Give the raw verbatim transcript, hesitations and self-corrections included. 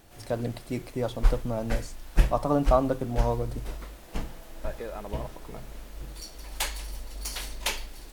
تتكلم كتير كتير عشان تقنع الناس. اعتقد انت عندك المهارة دي. انا بعرف اقنع.